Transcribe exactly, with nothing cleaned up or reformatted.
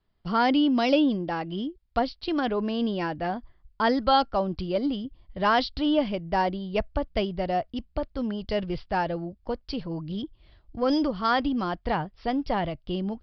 ಭಾರೀ ಮಳೆಯಿಂದಾಗಿ ಪಶ್ಚಿಮ ರೊಮೇನಿಯಾದ ಅಲ್ಬಾ ಕೌಂಟಿಯಲ್ಲಿ ರಾಷ್ಟ್ರೀಯ ಹೆದ್ದಾರಿ ಎಪ್ಪತ್ತೈದರ ಇಪ್ಪತ್ತು ಮೀಟರ್ ವಿಸ್ತಾರವು ಕೊಚ್ಚಿಹೋಗಿ, ಒಂದು ಹಾದಿ ಮಾತ್ರ ಸಂಚಾರಕ್ಕೆ ಮುಕ್ತವಾಗಿದೆ.